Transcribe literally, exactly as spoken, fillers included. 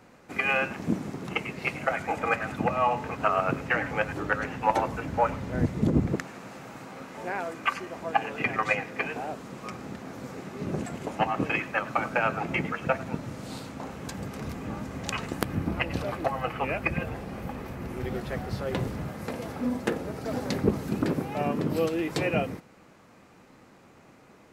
Good. A T C tracking commands well. Uh, steering commands are very small at this point. Very cool. Now you see the hard attitude remains good. Velocity is now five thousand feet per second. Engine performance looks yeah. good. You going to go check the site? Um, well, he said um,